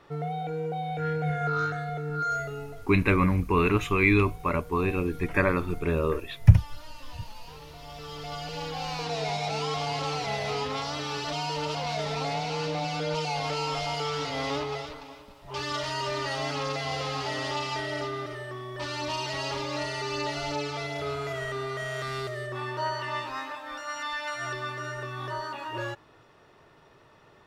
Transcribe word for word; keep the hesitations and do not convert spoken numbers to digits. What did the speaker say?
Cuenta con un poderoso oído para poder detectar a los depredadores.